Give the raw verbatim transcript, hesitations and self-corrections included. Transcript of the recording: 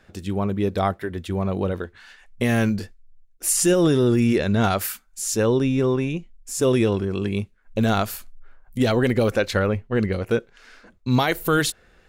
Did you want to be a doctor? Did you want to whatever? And sillily enough, sillily, sillily enough. Yeah, we're going to go with that, Charlie. We're going to go with it. My first